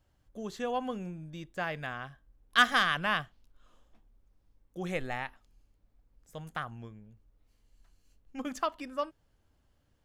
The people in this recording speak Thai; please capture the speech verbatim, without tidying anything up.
กูเชื่อว่ามึงดีใจนะอาหารน่ะกูเห็นแล้วส้มตำมึงมึงชอบกินส้ม